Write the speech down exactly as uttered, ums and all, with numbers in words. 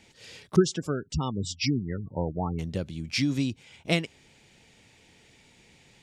Christopher Thomas Junior, or Y N W Juvie, and